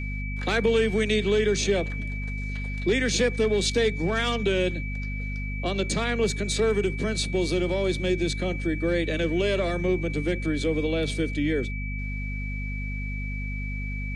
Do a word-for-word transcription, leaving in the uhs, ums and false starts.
I believe we need leadership. Leadership that will stay grounded on the timeless conservative principles that have always made this country great and have led our movement to victories over the last fifty years.